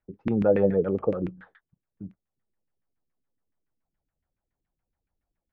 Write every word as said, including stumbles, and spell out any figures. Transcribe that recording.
التيم ده يعني الإلقاء.